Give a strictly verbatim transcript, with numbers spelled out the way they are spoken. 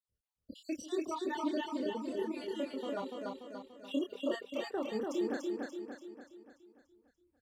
എനിക്ക്